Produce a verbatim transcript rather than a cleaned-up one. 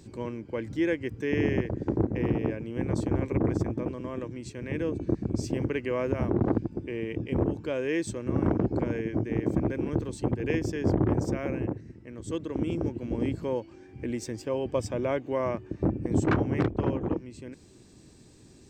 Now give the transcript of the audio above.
Con cualquiera que esté eh, a nivel nacional representándonos a los misioneros, siempre que vaya eh, en busca de eso, ¿no? En busca de, de defender nuestros intereses, pensar en, en nosotros mismos, como dijo el licenciado Pasalacqua en su momento, los misioneros.